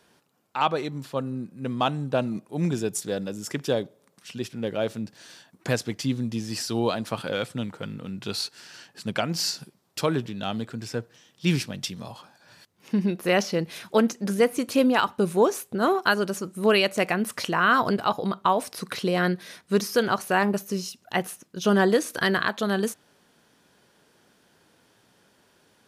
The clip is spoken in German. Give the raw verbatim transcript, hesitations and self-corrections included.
aber eben von einem Mann dann umgesetzt werden. Also es gibt ja schlicht und ergreifend Perspektiven, die sich so einfach eröffnen können. Und das ist eine ganz tolle Dynamik und deshalb liebe ich mein Team auch. Sehr schön. Und du setzt die Themen ja auch bewusst, ne? Also das wurde jetzt ja ganz klar und auch um aufzuklären, würdest du dann auch sagen, dass du dich als Journalist, eine Art Journalist